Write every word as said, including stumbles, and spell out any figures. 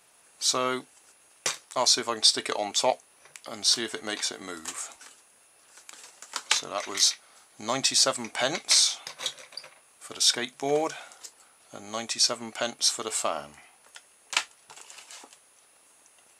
So I'll see if I can stick it on top and see if it makes it move. So that was ninety-seven pence for the skateboard and ninety-seven pence for the fan.